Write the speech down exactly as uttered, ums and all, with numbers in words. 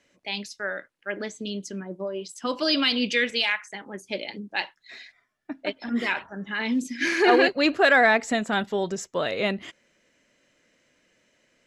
Thanks for, for listening to my voice. Hopefully my New Jersey accent was hidden, but it comes out sometimes. oh, we, we put our accents on full display. And